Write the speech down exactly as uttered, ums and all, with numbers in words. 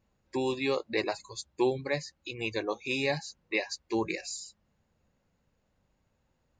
Estudio de las costumbres y mitologías de Asturias.